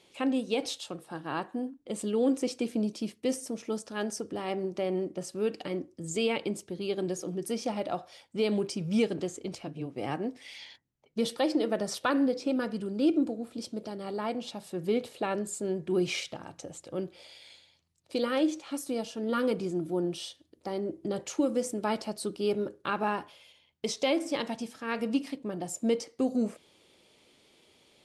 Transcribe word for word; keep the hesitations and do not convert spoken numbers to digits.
Ich kann dir jetzt schon verraten, es lohnt sich definitiv bis zum Schluss dran zu bleiben, denn das wird ein sehr inspirierendes und mit Sicherheit auch sehr motivierendes Interview werden. Wir sprechen über das spannende Thema, wie du nebenberuflich mit deiner Leidenschaft für Wildpflanzen durchstartest. Und vielleicht hast du ja schon lange diesen Wunsch, dein Naturwissen weiterzugeben, aber es stellt sich einfach die Frage, wie kriegt man das mit Beruf?